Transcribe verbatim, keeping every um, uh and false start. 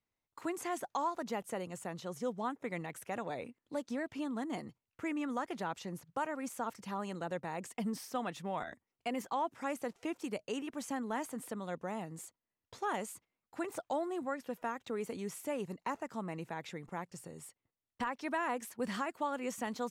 Quince has all the jet-setting essentials you'll want for your next getaway, like European linen, premium luggage options, buttery soft Italian leather bags, and so much more. And is all priced at fifty to eighty percent less than similar brands. Plus, Quince only works with factories that use safe and ethical manufacturing practices. Pack your bags with high-quality essentials